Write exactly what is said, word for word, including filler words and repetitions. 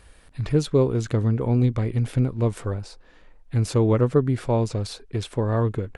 and his will is governed only by infinite love for us, and so whatever befalls us is for our good.